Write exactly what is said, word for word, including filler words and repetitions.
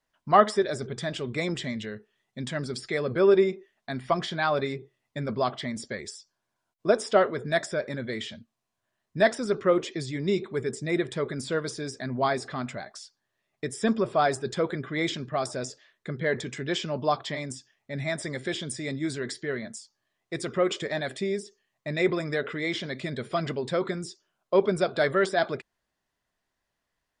marks it as a potential game changer in terms of scalability and functionality in the blockchain space. Let's start with Nexa innovation. Nexa's approach is unique with its native token services and Wise contracts. It simplifies the token creation process compared to traditional blockchains, enhancing efficiency and user experience. Its approach to N F Ts, enabling their creation akin to fungible tokens, opens up diverse applications